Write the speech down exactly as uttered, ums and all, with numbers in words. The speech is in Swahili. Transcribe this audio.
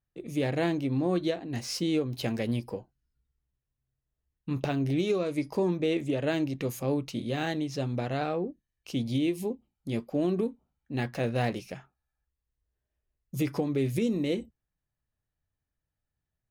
vya rangi moja na sio mchanganyiko. Mpangilio wa vikombe vya rangi tofauti, yaani zambarau, kijivu, nyekundu na kadhalika. Vikombe vinne